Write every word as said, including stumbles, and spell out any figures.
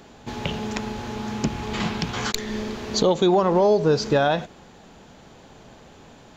So if we want to roll this guy,